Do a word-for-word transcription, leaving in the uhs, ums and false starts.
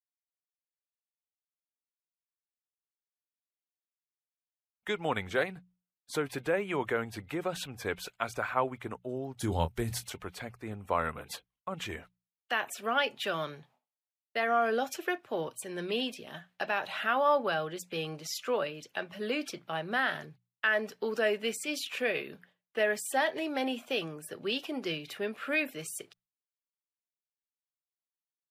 Good morning, Jane. So today you're going to give us some tips as to how we can all do our bit to protect the environment, aren't you? That's right, John. There are a lot of reports in the media about how our world is being destroyed and polluted by man. And although this is true, there are certainly many things that we can do to improve this situation.